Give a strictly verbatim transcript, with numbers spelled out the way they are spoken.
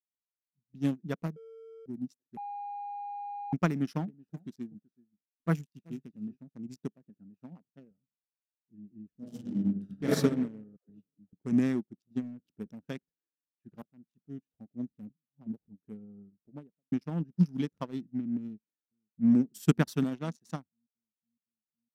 Bien il y a pas de j'aime pas les méchants, je trouve que c'est pas justifié quelqu'un de méchant, ça n'existe pas quelqu'un de méchant. Après, heu, et et je pense qu'une personne, heu, que tu connais au quotidien qui peut être infecte, tu grattes un petit peu, tu te rends compte qu'il y a un donc heu, pour moi, il y a pas de méchant. Du coup, je voulais travailler mes mes mon ce personnage-là, c'est ça.